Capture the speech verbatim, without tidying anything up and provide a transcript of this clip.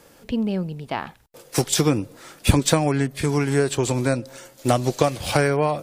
브리핑 내용입니다. 북측은 평창올림픽을 위해 조성된 남북 간 화해와